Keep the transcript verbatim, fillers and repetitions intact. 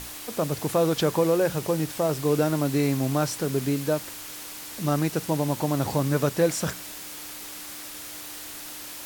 עוד פעם, בתקופה הזאת שהכל הולך, הכל נתפס, גורדנה מדהים, הוא מאסטר בבילדאפ, מעמיד את עצמו במקום הנכון, מבטל שחק...